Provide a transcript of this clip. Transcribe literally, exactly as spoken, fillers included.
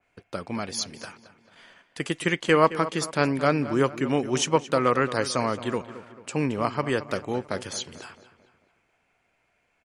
였다고 말했습니다. 특히 튀르키예와 파키스탄 간 무역 규모 오십억 달러를 달성하기로 총리와 합의했다고 밝혔습니다.